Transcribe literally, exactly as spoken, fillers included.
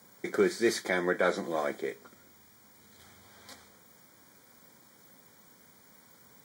because this camera doesn't like it.